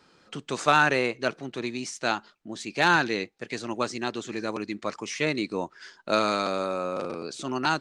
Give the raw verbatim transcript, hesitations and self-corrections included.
tuttofare dal punto di vista musicale, perché sono quasi nato sulle tavole di un palcoscenico, uh, sono nato